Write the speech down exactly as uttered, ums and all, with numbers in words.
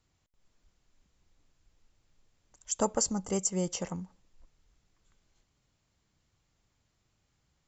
что посмотреть вечером